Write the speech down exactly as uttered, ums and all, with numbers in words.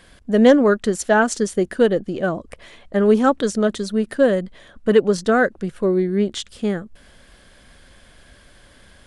The men worked as fast as they could at the elk, and we helped as much as we could, but it was dark before we reached camp.